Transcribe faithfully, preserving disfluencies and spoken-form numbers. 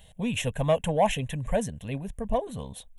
We shall come out to Washington presently with proposals.